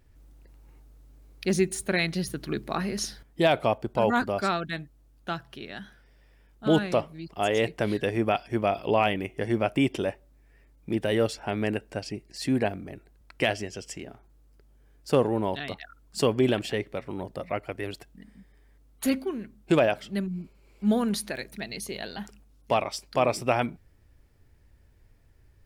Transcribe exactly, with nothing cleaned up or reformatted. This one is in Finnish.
Ja sitten Strangeista tuli pahis. Jääkaappi paukkui taas. Rakkauden takia. Ai, mutta, vitsi. Ai että miten hyvä, hyvä laini ja hyvä title. Mitä jos hän menettäisi sydämen käsiensä sijaan. Se on runoutta. Näin. Se on William Shakespeare runoutta, rakkaat ihmiset. Se kun hyvä jakso. Ne monsterit meni siellä. Paras, parasta tähän.